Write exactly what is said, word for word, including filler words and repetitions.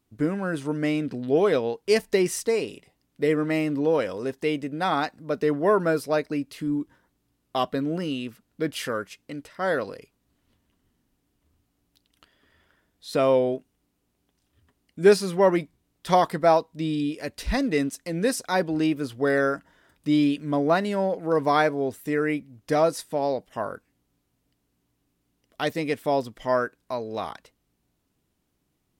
boomers remained loyal if they stayed. They remained loyal. If they did not, but they were most likely to up and leave the church entirely. So, this is where we talk about the attendance, and this, I believe, is where the millennial revival theory does fall apart. I think it falls apart a lot.